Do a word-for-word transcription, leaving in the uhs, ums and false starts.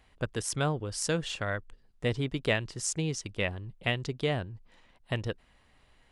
But the smell was so sharp that he began to sneeze again and again, and at